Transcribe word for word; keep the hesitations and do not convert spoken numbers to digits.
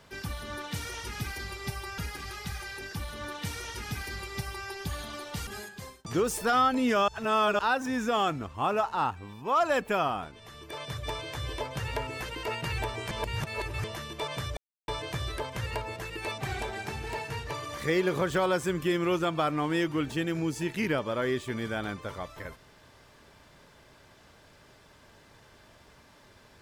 دوستان یاران عزیزان، حالا احوالتان؟ خیلی خوشحال هستیم که امروز هم برنامه گلچین موسیقی را برای شنیدن انتخاب کرد.